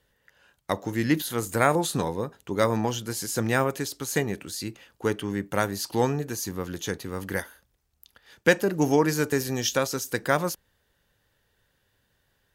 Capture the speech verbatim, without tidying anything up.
Ако ви липсва здрава основа, тогава може да се съмнявате в спасението си, което ви прави склонни да се въвлечете в грях. Петър говори за тези неща с такава